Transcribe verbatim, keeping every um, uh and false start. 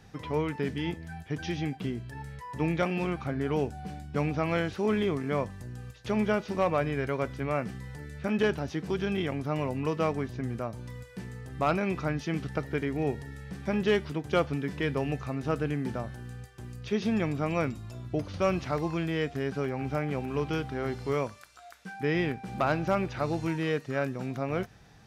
겨울 대비 배추 심기, 농작물 관리로 영상을 소홀히 올려 시청자 수가 많이 내려갔지만 현재 다시 꾸준히 영상을 업로드하고 있습니다. 많은 관심 부탁드리고 현재 구독자분들께 너무 감사드립니다. 최신 영상은 옥선 자구분리에 대해서 영상이 업로드 되어 있고요. 내일 만상 자구분리에 대한 영상을